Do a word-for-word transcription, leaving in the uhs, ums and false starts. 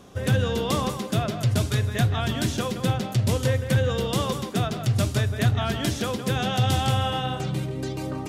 कयो उपकार सभेच्या आयुष्योका बोले कयो उपकार सभेच्या आयुष्योका